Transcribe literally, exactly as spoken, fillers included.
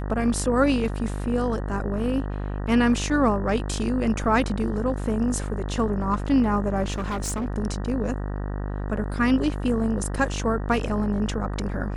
but I'm sorry if you feel it that way, and I'm sure I'll write to you and try to do little things for the children often now that I shall have something to do with." But her kindly feeling was cut short by Ellen interrupting her.